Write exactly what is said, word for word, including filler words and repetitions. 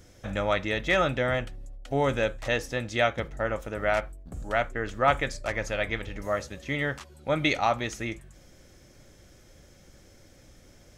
No idea. Jalen Duren for the Pistons. Jakob Poeltl for the Rap Raptors. Rockets, like I said, I give it to Jabari Smith Junior Wemby, obviously.